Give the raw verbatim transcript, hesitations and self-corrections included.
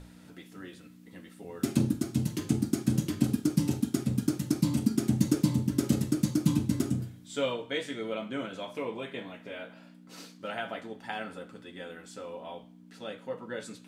It could be threes and it can be fours. So basically what I'm doing is I'll throw a lick in like that, but I have like little patterns I put together. So I'll play chord progressions